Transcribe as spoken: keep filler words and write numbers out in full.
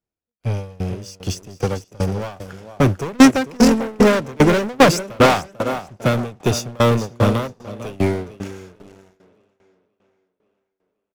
えー、意識していただきたいのは、まあ、どれだけ自分がどれぐらい伸ばしたら痛めてしまうのかなっていう